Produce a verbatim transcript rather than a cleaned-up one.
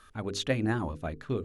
I would stay now if I could.